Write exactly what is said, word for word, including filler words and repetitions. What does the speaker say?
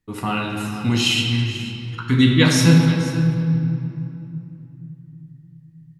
Enfin, moi, je suis je connais personne.